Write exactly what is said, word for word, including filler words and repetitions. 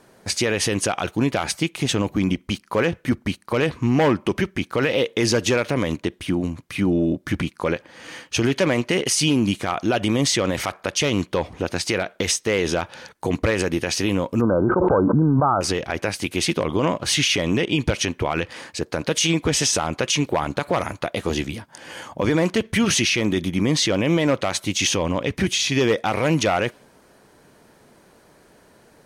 Tastiere senza alcuni tasti, che sono quindi piccole, più piccole, molto più piccole e esageratamente più, più, più piccole. Solitamente si indica la dimensione fatta cento, la tastiera estesa compresa di tastierino numerico, poi in base ai tasti che si tolgono si scende in percentuale settantacinque, sessanta, cinquanta, quaranta e così via. Ovviamente più si scende di dimensione meno tasti ci sono e più ci si deve arrangiare